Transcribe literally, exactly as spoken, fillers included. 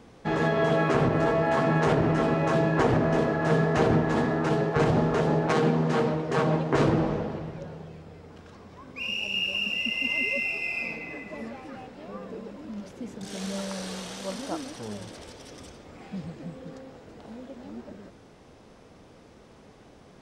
Mesti sempena World Cup pun.